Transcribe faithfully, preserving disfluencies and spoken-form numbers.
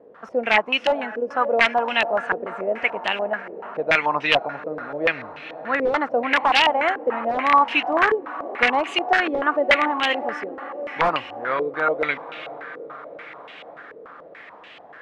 hace un ratito y incluso probando alguna cosa. Presidente, ¿qué tal? Buenos días. ¿Qué tal? Buenos días, ¿cómo están? Muy bien. Muy bien, esto es un no parar, ¿eh? Terminamos Fitur con éxito y ya nos metemos en Madrid Fusión. Bueno, yo creo que... Le...